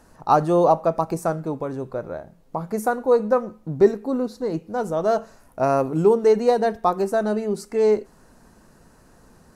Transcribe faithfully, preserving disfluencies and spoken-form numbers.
आज जो आपका पाकिस्तान के ऊपर जो कर रहा है, पाकिस्तान को एकदम बिल्कुल उसने इतना ज़्यादा लोन दे दिया दैट पाकिस्तान अभी उसके